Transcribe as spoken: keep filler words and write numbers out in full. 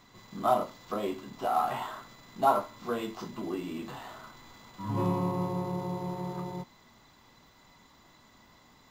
I'm not afraid to die. Not afraid to bleed.